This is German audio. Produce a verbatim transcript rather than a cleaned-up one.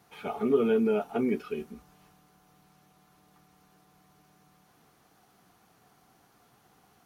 für andere Länder angetreten.